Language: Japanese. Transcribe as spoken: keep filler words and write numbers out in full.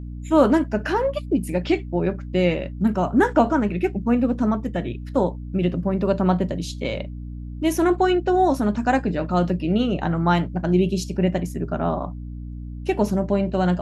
そう、なんか還元率が結構良くて、なんか、なんかわかんないけど結構ポイントが溜まってたり、ふと見るとポイントが溜まってたりして、で、そのポイントをその宝くじを買うときに、あの前、なんか値引きしてくれたりするから、結構そのポイントはなんか